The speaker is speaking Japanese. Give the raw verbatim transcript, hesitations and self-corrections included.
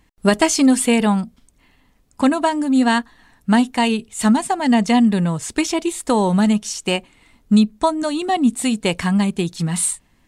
私の正論。この番組は毎回様々なジャンルのスペシャリストをお招きして日本の今について考えていきます。